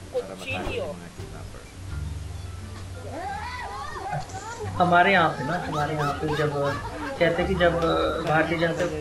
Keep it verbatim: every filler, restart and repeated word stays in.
हमारे यहाँ पे ना हमारे यहाँ पे जब कहते कि जब भारतीय जनता